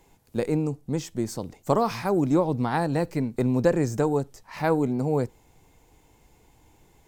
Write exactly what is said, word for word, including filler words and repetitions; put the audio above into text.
لانه مش بيصلي. فراح حاول يقعد معاه، لكن المدرس دوت حاول ان هو